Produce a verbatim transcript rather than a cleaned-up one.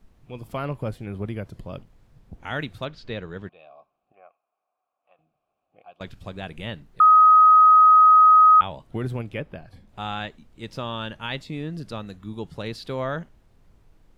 Well, the final question is, what do you got to plug? I already plugged Stay Out of Riverdale. Yeah. And I'd like to plug that again. Owl. Where does one get that? Uh, it's on iTunes. It's on the Google Play Store.